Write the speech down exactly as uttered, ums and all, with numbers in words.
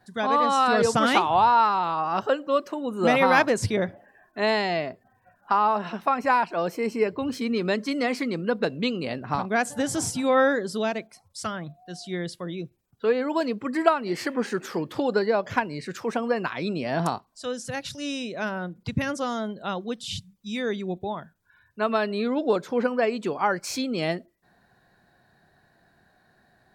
Rabbit is your sign? 有不少啊，很多兔子。Many rabbits here. 哎，好，放下手，谢谢，恭喜你们，今年是你们的本命年哈。Congrats, this is your zodiac sign. This year is for you. 所以，如果你不知道你是不是属兔的，就要看你是出生在哪一年哈。So it's actually um, depends on uh, which year you were born. 那么你如果出生在一九二七年。